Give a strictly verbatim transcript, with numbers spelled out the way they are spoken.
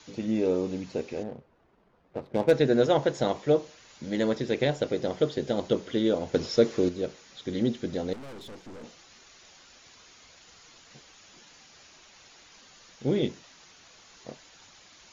Je t'ai dit euh, au début de sa carrière. Parce qu'en fait, Eden Hazard, en fait, c'est un flop, mais la moitié de sa carrière, ça n'a pas été un flop, c'était un top player. En fait, c'est ça qu'il faut se dire. Parce que limite, tu peux te dire Neymar, ils sont plus. Oui,